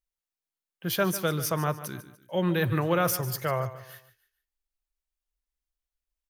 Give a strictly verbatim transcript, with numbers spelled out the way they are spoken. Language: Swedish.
Det känns, det känns väl som att om det är några som ska